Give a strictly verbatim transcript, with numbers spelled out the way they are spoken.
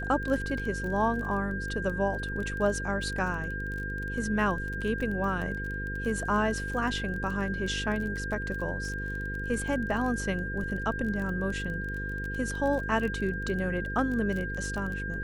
uplifted his long arms to the vault which was our sky, his mouth gaping wide, his eyes flashing behind his shining spectacles, his head balancing with an up-and-down motion. His whole attitude denoted unlimited astonishment.